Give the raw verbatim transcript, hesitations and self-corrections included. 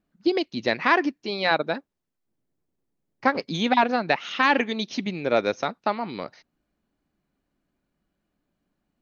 Yemek yiyeceksin her gittiğin yerde. Kanka iyi versen de her gün iki bin lira desen, tamam mı?